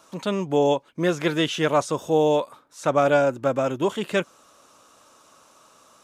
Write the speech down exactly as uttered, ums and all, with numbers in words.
تن بۆ مێزگردێکی ڕاستەوخۆ سەبارەت بە بارودۆخی کرد